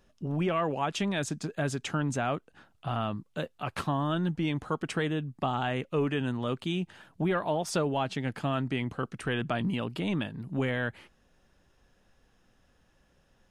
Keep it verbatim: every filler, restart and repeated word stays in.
We are watching, as it as it turns out, um, a, a con being perpetrated by Odin and Loki. We are also watching a con being perpetrated by Neil Gaiman, where